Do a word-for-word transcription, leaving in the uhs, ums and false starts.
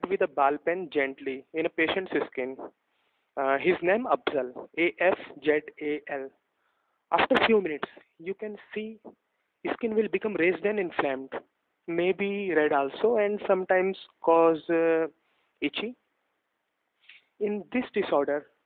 with a ball pen gently in a patient's skin. Uh, his name Afzal, A F Z A L. After a few minutes, you can see his skin will become raised and inflamed, maybe red also, and sometimes cause uh, itchy. In this disorder,